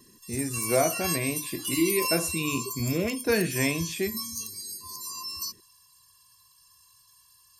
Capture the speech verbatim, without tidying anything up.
Exatamente. E, assim, muita gente